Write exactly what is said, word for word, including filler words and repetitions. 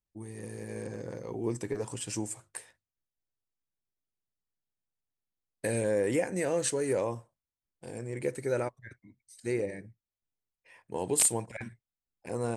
و... وقلت كده اخش اشوفك. آه يعني اه شويه اه يعني رجعت كده العب حاجات تسليه يعني. ما هو بص، ما انت انا